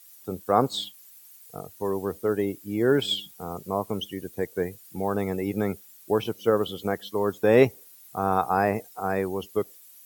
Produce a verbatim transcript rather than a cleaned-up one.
in France uh, for over thirty years. Uh, Malcolm's due to take the morning and evening worship services next Lord's Day. Uh, I I was booked